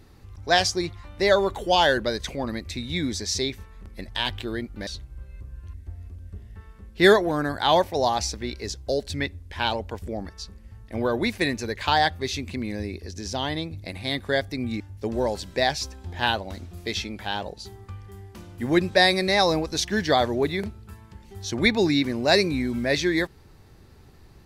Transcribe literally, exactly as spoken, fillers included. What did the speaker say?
Lastly, they are required by the tournament to use a safe and accurate method. Here at Werner, our philosophy is ultimate paddle performance, and where we fit into the kayak fishing community is designing and handcrafting you the world's best paddling fishing paddles. You wouldn't bang a nail in with a screwdriver, would you? So we believe in letting you measure your